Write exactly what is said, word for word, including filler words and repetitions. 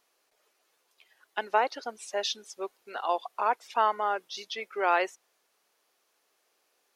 An weiteren Sessions wirkten auch Art Farmer, Gigi Gryce